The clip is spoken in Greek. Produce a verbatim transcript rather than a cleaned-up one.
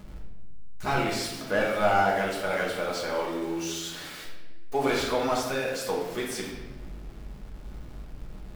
Καλησπέρα, καλησπέρα, καλησπέρα σε όλους. Πού βρισκόμαστε? Στο Βίτσι